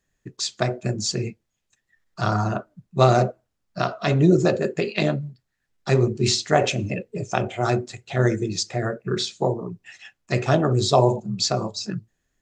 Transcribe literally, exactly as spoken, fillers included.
expectancy. Uh, but uh, I knew that at the end, I would be stretching it if I tried to carry these characters forward. They kind of resolve themselves in